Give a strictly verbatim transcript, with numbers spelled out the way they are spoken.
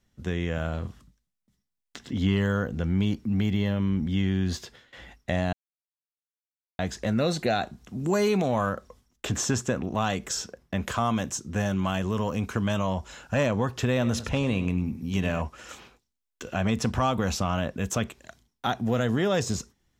the uh, year, the me- medium used, and and those got way more consistent likes and comments than my little incremental, hey, I worked today on this painting, and you know, I made some progress on it. It's like I, what I realized is